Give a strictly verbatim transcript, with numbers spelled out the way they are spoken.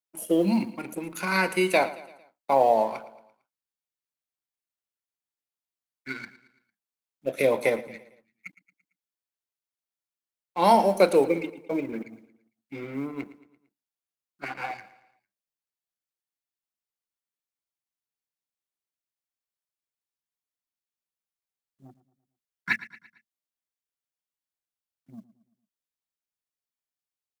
คุ้ม มันคุ้มค่าที่จะต่อ อืม โอเค ๆ ๆ อ๋อ โอ๊กกระจูดก็มี ก็มีเหมือนกัน อืม อา ๆ อืม อืม